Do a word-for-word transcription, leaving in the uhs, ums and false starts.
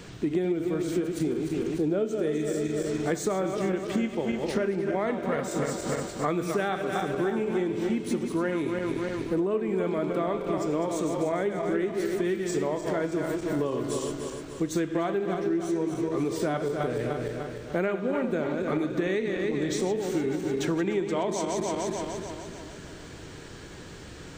Beginning with verse fifteen. In those days, I saw in Judah people treading wine presses on the Sabbath and bringing in heaps of grain and loading them on donkeys, and also wine, grapes, figs, and all kinds of loads, which they brought into Jerusalem on the Sabbath day. And I warned them on the day when they sold food, the Tyrians also,